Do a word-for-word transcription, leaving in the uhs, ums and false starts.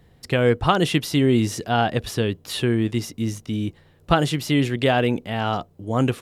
Let's go Partnership Series uh, episode two. This is the Partnership Series regarding our wonderful